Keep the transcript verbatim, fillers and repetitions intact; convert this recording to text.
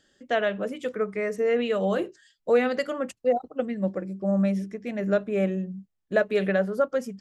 algo así, yo creo que se debió hoy. Obviamente con mucho cuidado por lo mismo, porque como me dices que tienes la piel, la piel grasosa, pues sí